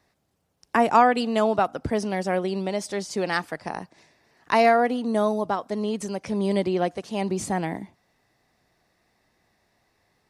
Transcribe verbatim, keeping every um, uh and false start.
I already know about the prisoners Arlene ministers to in Africa. I already know about the needs in the community like the Canby Center.